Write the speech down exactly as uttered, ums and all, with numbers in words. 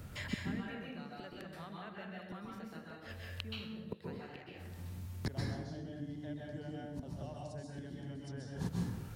भारतीय क्लब का मामला बैन अक़वामी सतह पर क्यों नहीं उठाया गया?